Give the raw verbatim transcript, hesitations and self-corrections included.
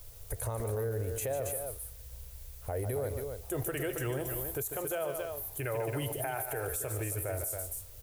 the common rarity Chev. How you doing? Doing pretty good, Julian. This comes out, you know, a week after some of these events.